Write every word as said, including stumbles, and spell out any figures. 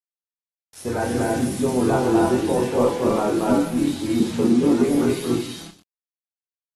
C'est la décision là, la défense pour la justice,